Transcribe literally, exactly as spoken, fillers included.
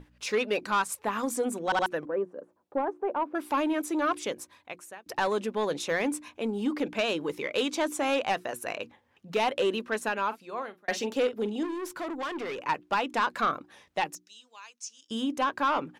Treatment costs thousands less than braces. Plus, they offer financing options, accept eligible insurance, and you can pay with your H S A F S A. Get eighty percent off your impression kit when you use code WONDERY at Byte dot com. That's B Y T E dot com.